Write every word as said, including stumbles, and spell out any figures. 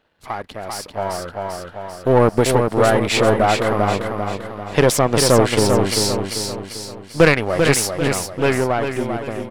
podcasts, podcasts are, are, or bushwick variety show dot com. Hit us on the socials. But anyway, just, just live your life, do your thing.